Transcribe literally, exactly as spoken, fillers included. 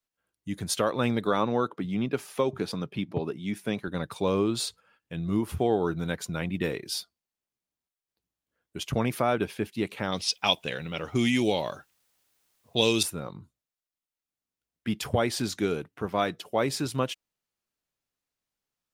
You can start laying the groundwork, but you need to focus on the people that you think are going to close and move forward in the next ninety days. There's twenty-five to fifty accounts out there. No matter who you are, close them. Be twice as good. Provide twice as much